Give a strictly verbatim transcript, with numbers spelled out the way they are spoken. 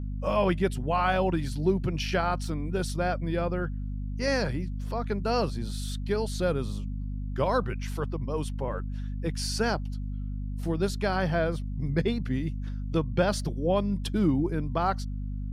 oh, he gets wild, he's looping shots and this, that, and the other. Yeah, he fucking does. His skill set is garbage for the most part, except for this guy has maybe the best one two in boxing.